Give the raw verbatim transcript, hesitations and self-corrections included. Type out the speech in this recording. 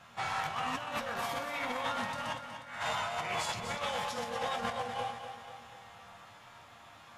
Another three-run double. It's twelve to one.